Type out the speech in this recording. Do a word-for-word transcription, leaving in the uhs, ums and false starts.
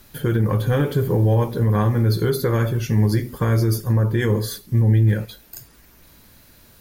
für den Alternative Award im Rahmen des österreichischen Musikpreises Amadeus nominiert.